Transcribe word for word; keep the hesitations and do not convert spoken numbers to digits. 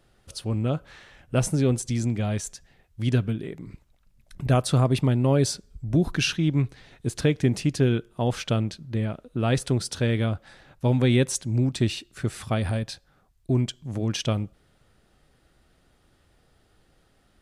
Wunder. Lassen Sie uns diesen Geist wiederbeleben. Dazu habe ich mein neues Buch geschrieben. Es trägt den Titel Aufstand der Leistungsträger, warum wir jetzt mutig für Freiheit und Wohlstand